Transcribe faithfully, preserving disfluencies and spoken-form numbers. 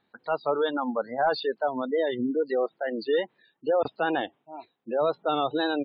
अठरा survey number ह्या शेतामध्ये हिंदू देवस्थानचे देवस्थान आहे. देवस्थान असल्यानंतर